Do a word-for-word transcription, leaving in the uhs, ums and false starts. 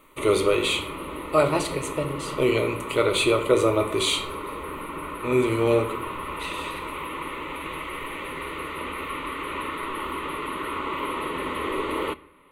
Közben is. Alvás közben is. Igen, keresi a kezemet is. Jó.